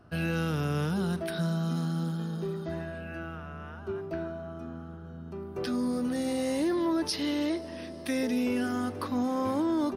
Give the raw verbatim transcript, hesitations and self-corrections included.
था तूने मुझे तेरी आँखों